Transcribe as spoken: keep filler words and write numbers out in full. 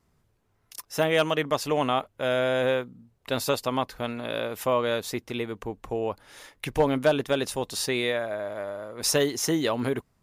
Sen Real Madrid-Barcelona, eh, den största matchen eh, före City-Liverpool på kupongen. Väldigt, väldigt svårt att se, eh, säga om hur det